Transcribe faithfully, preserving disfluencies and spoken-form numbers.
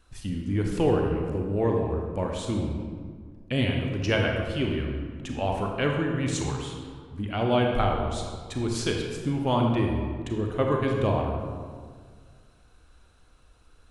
through the authority of the warlord Barsoom and of the Janak of Helium, to offer every resource of the Allied powers to assist Thu Von Dinh to recover his daughter.